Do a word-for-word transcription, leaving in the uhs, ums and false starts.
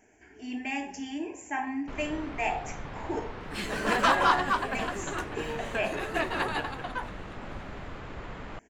Imagine something that could. Next is that.